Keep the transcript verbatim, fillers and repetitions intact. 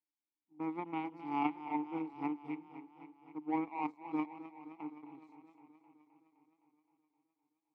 Another man's hand always helping. The boy asked the alchemist.